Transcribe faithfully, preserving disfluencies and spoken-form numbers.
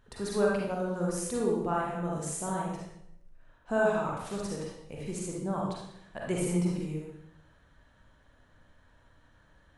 'Twas working on a low stool by her mother's side. Her heart fluttered, if his did not, at this interview.